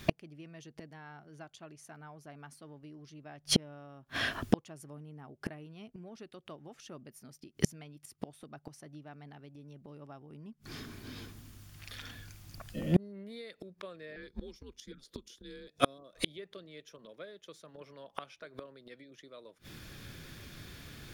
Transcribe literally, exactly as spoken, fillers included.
Keď vieme, že teda začali sa naozaj masovo využívať počas vojny na Ukrajine, môže toto vo všeobecnosti zmeniť spôsob, ako sa dívame na vedenie bojov a vojny? Nie úplne, možno čiastočne. Je to niečo nové, čo sa možno až tak veľmi nevyužívalo v